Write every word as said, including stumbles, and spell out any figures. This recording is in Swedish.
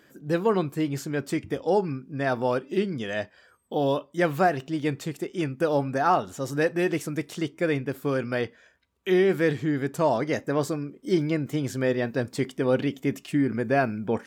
Det var någonting som jag tyckte om när jag var yngre. Och jag verkligen tyckte inte om det alls. Alltså det, det, liksom, det klickade inte för mig överhuvudtaget. Det var som ingenting som jag egentligen tyckte var riktigt kul med den, bort